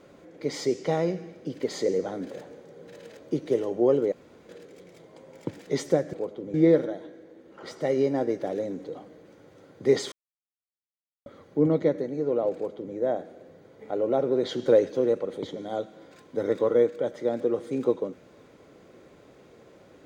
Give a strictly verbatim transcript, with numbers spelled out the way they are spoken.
que se cae y que se levanta y que lo vuelve a... Esta oportunidad. Tierra está llena de talento, de esfuerzo. Uno que ha tenido la oportunidad a lo largo de su trayectoria profesional de recorrer prácticamente los cinco continentes.